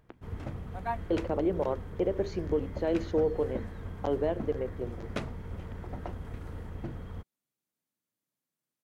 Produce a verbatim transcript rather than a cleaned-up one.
El cavaller mort era per simbolitzar el seu oponent, Albert de Mecklenburg.